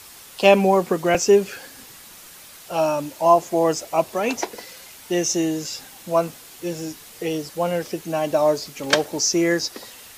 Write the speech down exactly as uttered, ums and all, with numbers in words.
Kenmore Progressive, um, all floors upright. This is one. This is is one hundred fifty-nine dollars at your local Sears.